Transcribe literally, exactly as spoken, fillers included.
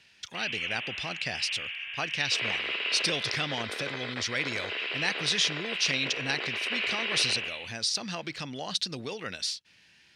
Subscribing at Apple Podcasts or Podcast One. Still to come on Federal News Radio, an acquisition rule change enacted three Congresses ago has somehow become lost in the wilderness.